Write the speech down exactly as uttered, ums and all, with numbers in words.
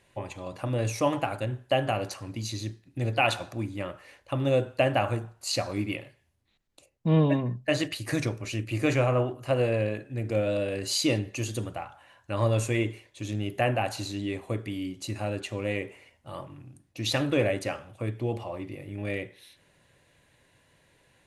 网球，他们双打跟单打的场地其实那个大小不一样，他们那个单打会小一点，嗯，但是匹克球不是，匹克球它的它的那个线就是这么大，然后呢，所以就是你单打其实也会比其他的球类，嗯，就相对来讲会多跑一点，因为